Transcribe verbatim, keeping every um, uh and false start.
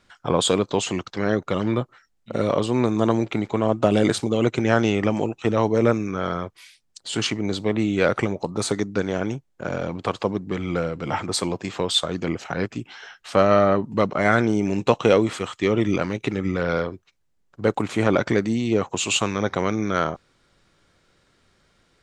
على وسائل التواصل الاجتماعي والكلام ده. مم. آه، اظن ان انا ممكن يكون عدى عليا الاسم ده، ولكن يعني لم القي له بالا. آه، السوشي بالنسبه لي اكله مقدسه جدا، يعني آه، بترتبط بال- بالاحداث اللطيفه والسعيده اللي في حياتي. فببقى يعني منتقي قوي في اختياري للاماكن اللي باكل فيها الاكله دي، خصوصا ان انا كمان